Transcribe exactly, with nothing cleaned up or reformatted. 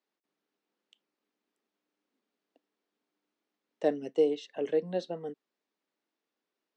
Tanmateix, el regne es va mantenir.